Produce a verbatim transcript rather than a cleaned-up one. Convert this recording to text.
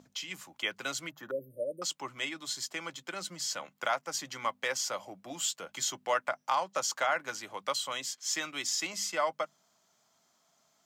ativo que é transmitido às rodas por meio do sistema de transmissão. Trata-se de uma peça robusta que suporta altas cargas e rotações, sendo essencial para